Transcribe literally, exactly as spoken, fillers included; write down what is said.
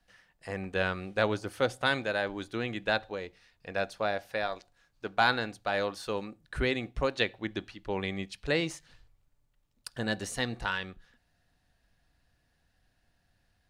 And um, that was the first time that I was doing it that way. And that's why I felt the balance by also creating project with the people in each place. And at the same time,